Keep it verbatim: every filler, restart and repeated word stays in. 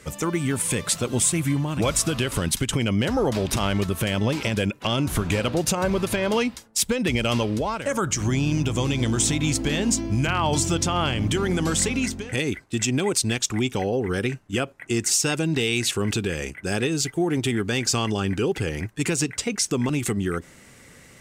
A thirty-year fix that will save you money. What's the difference between a memorable time with the family and an unforgettable time with the family? Spending it on the water. Ever dreamed of owning a Mercedes-Benz? Now's the time during the Mercedes-Benz. Hey, did you know it's next week already? Yep, it's seven days from today. That is, according to your bank's online bill paying, because it takes the money from your